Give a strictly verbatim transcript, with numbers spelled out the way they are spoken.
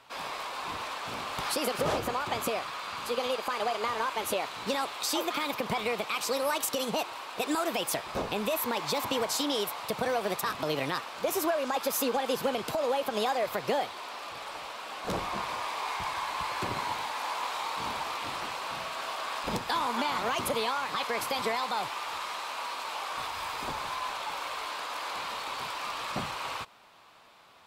She's absorbing some offense here. She's going to need to find a way to mount an offense here. You know, she's the kind of competitor that actually likes getting hit. It motivates her. And this might just be what she needs to put her over the top, believe it or not. This is where we might just see one of these women pull away from the other for good. Oh, man, right to the arm. Hyperextend your elbow.